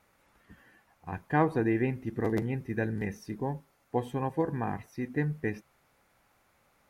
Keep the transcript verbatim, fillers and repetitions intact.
A causa dei venti provenienti dal Messico, possono formarsi tempeste